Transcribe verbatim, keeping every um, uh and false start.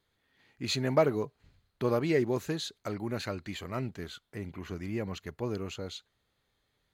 Y sin embargo, todavía hay voces, algunas altisonantes e incluso diríamos que poderosas,